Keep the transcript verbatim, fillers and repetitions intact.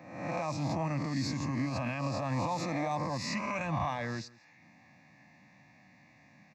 one thousand four hundred thirty-six reviews on Amazon. He's also the author of Secret Empires.